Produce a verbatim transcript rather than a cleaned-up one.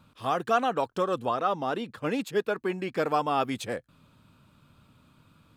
હાડકાના ડોકટરો દ્વારા મારી ઘણી છેતરપિંડી કરવામાં આવી છે.